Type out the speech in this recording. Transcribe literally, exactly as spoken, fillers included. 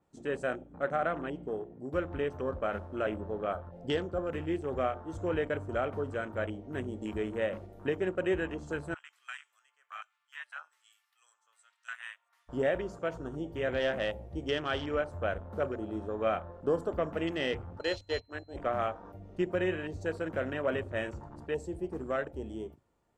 Station अठारह मई को Google play store पर लाइव होगा। गेम कब रिलीज होगा इसको लेकर फिलहाल कोई जानकारी नहीं दी गई है, लेकिन प्री रजिस्ट्रेशन लिंक लाइव होने के बाद यह जल्द ही लॉन्च हो सकता है। यह भी स्पष्ट नहीं किया गया है कि गेम आईओएस पर कब रिलीज होगा। दोस्तों, कंपनी ने एक प्रेस स्टेटमेंट में कहा कि प्री रजिस्ट्रेशन करने वाले फैंस स्पेसिफिक रिवार्ड के लिए